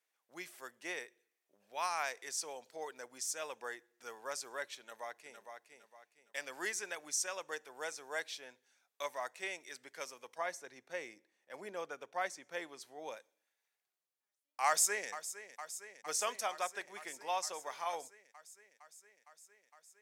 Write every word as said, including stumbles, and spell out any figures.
we forget why it's so important that we celebrate the resurrection of our King. Of our King. Of our King. And the reason that we celebrate the resurrection of our King is because of the price that he paid. And we know that the price he paid was for what? Our sin. Our sin. Our sin. But sometimes I think we can gloss over how